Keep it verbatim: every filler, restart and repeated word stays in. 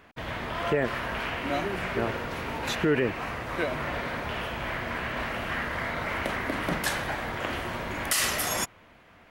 Can't. No? No. Screwed in. Yeah.